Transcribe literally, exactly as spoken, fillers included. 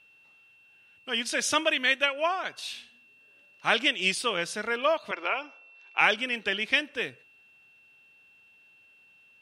No, you'd say somebody made that watch. Alguien hizo ese reloj, ¿verdad? Alguien inteligente.